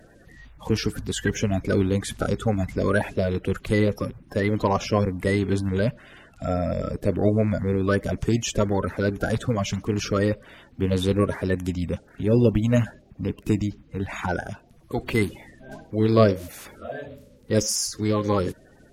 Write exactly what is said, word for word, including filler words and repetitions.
خشوا في الديسكريبشن هتلاقوا اللينكس بتاعتهم، هتلاقوا رحله لتركيا تقريبا طالعه الشهر الجاي باذن الله. آه، تابعوهم، اعملوا لايك على البيج، تابعوا الرحلات بتاعتهم عشان كل شويه بينزلوا رحلات جديده. يلا بينا نبتدي الحلقه. اوكي we're live. Yes we are live.